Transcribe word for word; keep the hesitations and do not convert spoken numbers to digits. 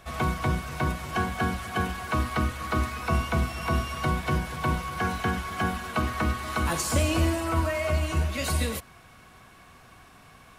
I've stayed away just to